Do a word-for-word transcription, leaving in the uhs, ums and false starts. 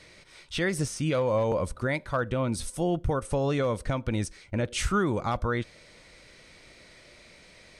Sherry's the C O O of Grant Cardone's full portfolio of companies and a true operation.